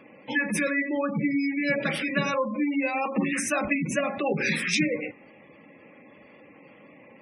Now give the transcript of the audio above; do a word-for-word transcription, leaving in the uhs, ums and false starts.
Celý môj tým je taký národný a bude sa byť za to, že